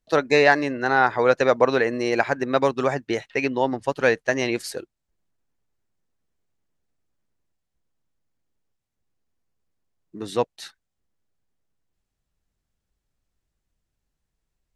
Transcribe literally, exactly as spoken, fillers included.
الفترة الجاية يعني ان انا احاول اتابع برضه، لان لحد ما برضه الواحد بيحتاج ان هو من فترة للتانية يفصل. بالظبط.